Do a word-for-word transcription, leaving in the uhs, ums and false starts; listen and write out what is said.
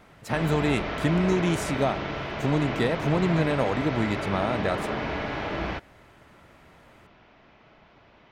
잔소리 김누리 씨가 부모님께 부모님 눈에는 어리게 보이겠지만 내가